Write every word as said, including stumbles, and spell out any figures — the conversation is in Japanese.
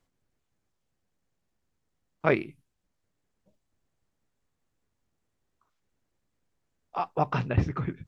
はい。あ、わかんないです、これ。